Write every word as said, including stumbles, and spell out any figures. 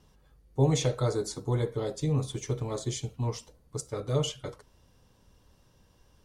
Помощь оказывается более оперативно с учетом различных нужд пострадавших от кризиса.